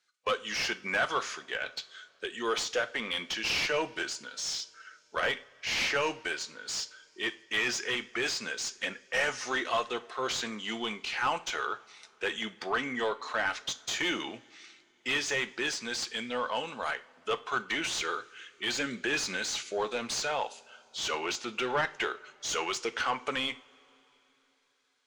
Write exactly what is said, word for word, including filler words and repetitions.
But you should never forget that you are stepping into show business, right? Show business. It is a business, and every other person you encounter that you bring your craft to is a business in their own right. The producer is in business for themselves. So is the director. So is the company